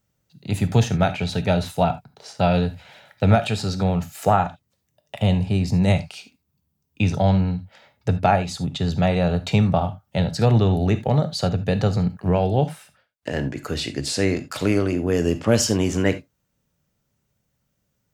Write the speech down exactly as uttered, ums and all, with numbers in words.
if you push a mattress, it goes flat. So the mattress has gone flat and his neck is on the base, which is made out of timber, and it's got a little lip on it so the bed doesn't roll off. And because you could see it clearly where they're pressing his neck